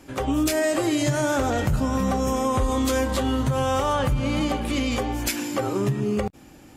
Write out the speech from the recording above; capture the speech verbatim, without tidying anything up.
मेरी आँखों में जुदाई की